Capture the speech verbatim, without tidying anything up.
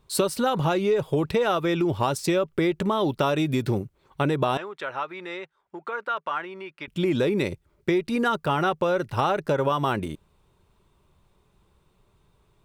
સસલાભાઈએ, હોઠે આવેલું હાસ્ય, પેટમાં ઉતારી દીધું, અને બાંયો ચઢાવીને, ઉકળતા પાણીની કીટલી લઈને, પેટીના કાણા પર ધાર કરવા માંડી.